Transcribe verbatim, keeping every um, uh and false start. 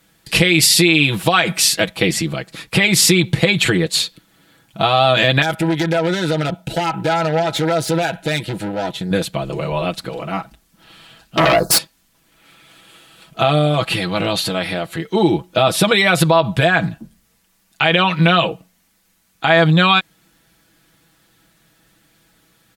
K C Vikes at K C Vikes. K C Patriots. Uh, and after we get done with this, I'm going to plop down and watch the rest of that. Thank you for watching this, by the way, while that's going on. All right. Uh, okay, what else did I have for you? Ooh, uh, somebody asked about Ben. I don't know. I have no idea.